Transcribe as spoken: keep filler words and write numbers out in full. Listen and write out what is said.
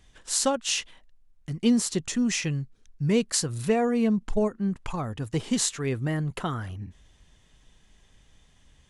Such an institution makes a very important part of the history of mankind.